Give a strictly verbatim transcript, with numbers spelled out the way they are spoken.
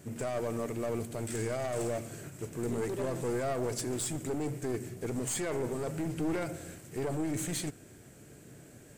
No arreglaba los tanques de agua, los problemas de cloaco de agua, sino simplemente hermosearlo con la pintura, era muy difícil.